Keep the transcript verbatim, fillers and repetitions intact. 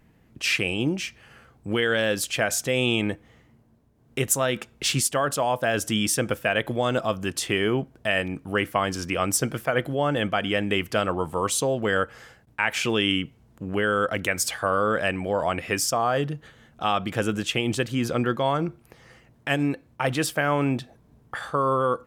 change. Whereas Chastain, it's like she starts off as the sympathetic one of the two, and Ray Fiennes is the unsympathetic one. And by the end, they've done a reversal where actually we're against her and more on his side uh, because of the change that he's undergone. And I just found her